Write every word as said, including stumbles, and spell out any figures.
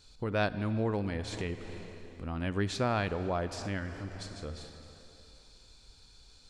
For that no mortal may escape, but on every side a wide snare encompasses us.